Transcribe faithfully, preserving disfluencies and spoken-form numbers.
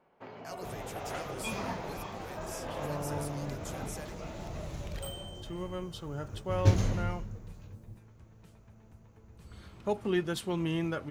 Elevate your travel style with Quiz. Access all the jet-setting. Two of them, so we have twelve for now. Hopefully this will mean that we